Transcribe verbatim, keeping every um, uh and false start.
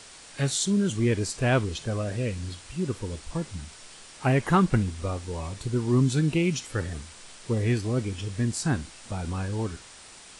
As soon as we had established Delahaye in his beautiful apartment, I accompanied Bavois to the rooms engaged for him, where his luggage had been sent by my order.